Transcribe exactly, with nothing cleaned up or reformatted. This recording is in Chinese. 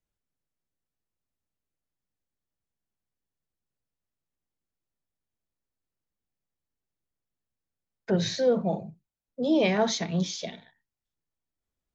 可是吼，你也要想一想，